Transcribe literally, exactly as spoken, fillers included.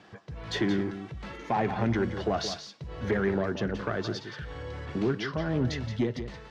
to five hundred plus very large enterprises. We're trying to get